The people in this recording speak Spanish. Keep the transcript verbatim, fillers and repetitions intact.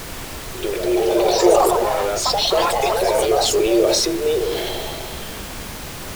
Durante la tercera jornada, Jack estará subido a Sydney